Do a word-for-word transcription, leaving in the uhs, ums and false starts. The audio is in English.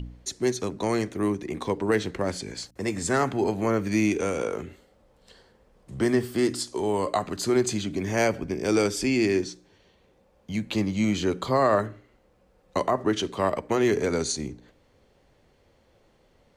expense of going through the incorporation process. An example of one of the uh, benefits or opportunities you can have with an L L C is you can use your car or operate your car up under your L L C.